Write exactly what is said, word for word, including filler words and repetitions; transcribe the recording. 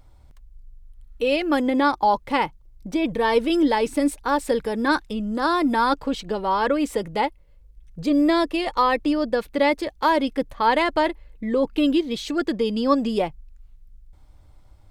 एह् मन्नना औखा ऐ जे ड्राइविंग लाइसैंस हासल करना इन्ना नाखुशगवार होई सकदा ऐ जिन्ना के आरटीओ दफतरै च हर इक थाह्रै पर लोकें गी रिश्वत देनी होंदी ऐ।